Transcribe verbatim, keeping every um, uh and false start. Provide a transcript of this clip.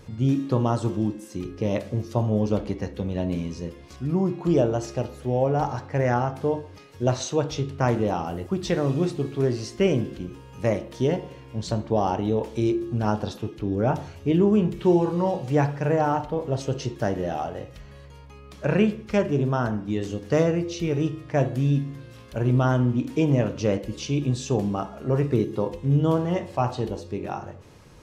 di Tommaso Buzzi, che è un famoso architetto milanese. Lui qui alla Scarzuola ha creato la sua città ideale. Qui c'erano due strutture esistenti, vecchie, un santuario e un'altra struttura, e lui intorno vi ha creato la sua città ideale, ricca di rimandi esoterici, ricca di rimandi energetici. Insomma, lo ripeto, non è facile da spiegare.